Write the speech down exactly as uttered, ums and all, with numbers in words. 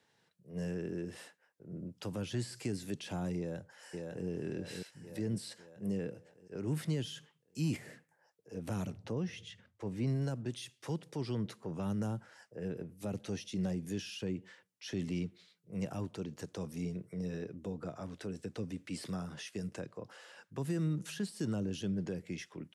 towarzyskie zwyczaje, więc również ich wartość powinna być podporządkowana wartości najwyższej, czyli autorytetowi Boga, autorytetowi Pisma Świętego. Bowiem wszyscy należymy do jakiejś kultury.